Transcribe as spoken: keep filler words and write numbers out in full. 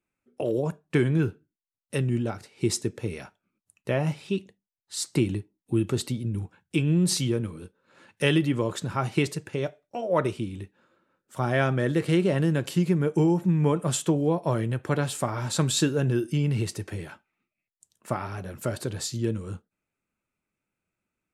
overdynget af nylagt hestepærer. Der er helt stille ude på stien nu. Ingen siger noget. Alle de voksne har hestepærer over det hele. Freja og Malte kan ikke andet end at kigge med åben mund og store øjne på deres far, som sidder ned i en hestepære. Far er den første, der siger noget.